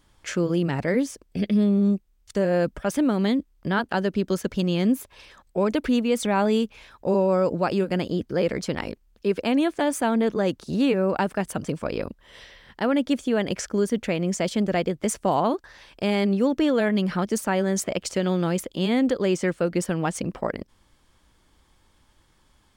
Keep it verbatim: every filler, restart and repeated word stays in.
truly matters. The present moment, not other people's opinions or the previous rally or what you're going to eat later tonight. If any of that sounded like you, I've got something for you. I want to give you an exclusive training session that I did this fall, and you'll be learning how to silence the external noise and laser focus on what's important.